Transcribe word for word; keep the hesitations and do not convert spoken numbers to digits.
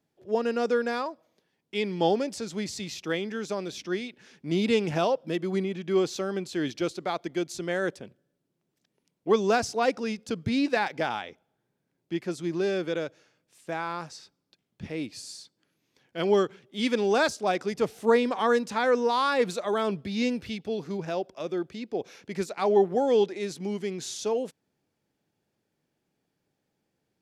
one another now. In moments as we see strangers on the street needing help, maybe we need to do a sermon series just about the Good Samaritan. We're less likely to be that guy because we live at a fast pace. And we're even less likely to frame our entire lives around being people who help other people because our world is moving so fast.